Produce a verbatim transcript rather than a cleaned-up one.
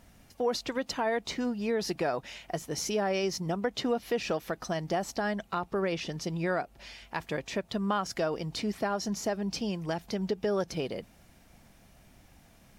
forced to retire two years ago as the C I A's number two official for clandestine operations in Europe, after a trip to Moscow in two thousand seventeen left him debilitated.